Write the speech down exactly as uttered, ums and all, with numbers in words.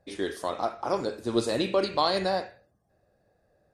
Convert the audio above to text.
Patriot front. I, I don't know. Was anybody buying that?